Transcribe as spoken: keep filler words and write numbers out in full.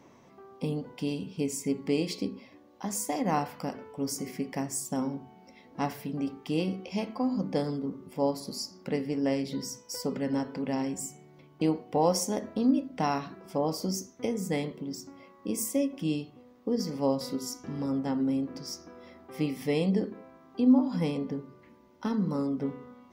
em que recebeste a seráfica crucificação, a fim de que, recordando vossos privilégios sobrenaturais, eu possa imitar vossos exemplos e seguir os vossos mandamentos, vivendo e morrendo, amando